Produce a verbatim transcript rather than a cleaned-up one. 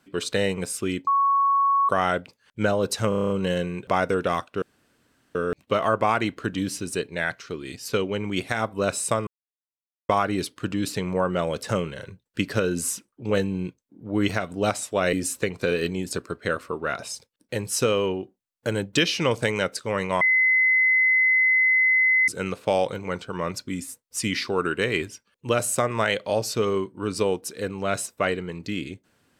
or staying asleep, prescribed melatonin by their doctor, but our body produces it naturally. So when we have less sunlight, our body is producing more melatonin, because when we have less light, we think that it needs to prepare for rest. And so an additional thing that's going on in the fall and winter months, we see shorter days. Less sunlight also results in less vitamin D.